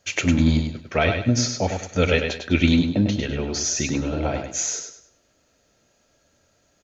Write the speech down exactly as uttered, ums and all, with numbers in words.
to meet the brightness of the red, green and yellow signal lights.